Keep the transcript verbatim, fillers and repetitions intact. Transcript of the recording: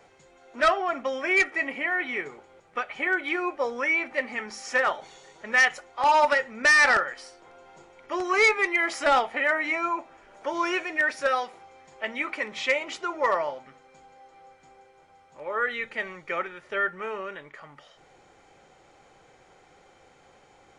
No one believed in Hiryu, but Hiryu believed in himself, and that's all that matters. Believe in yourself, Hiryu! Believe in yourself, and you can change the world. Or you can go to the third moon and compl-